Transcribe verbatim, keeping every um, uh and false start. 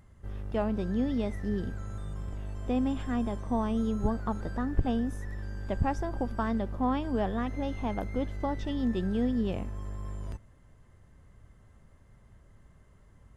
during the New Year's Eve. They may hide a coin in one of the dumplings. The person who finds the coin will likely have a good fortune in the new year.